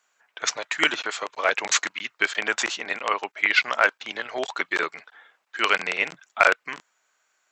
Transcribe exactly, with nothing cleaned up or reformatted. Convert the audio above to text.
Das natürliche Verbreitungsgebiet befindet sich in den europäischen alpinen Hochgebirgen: Pyrenäen, Alpen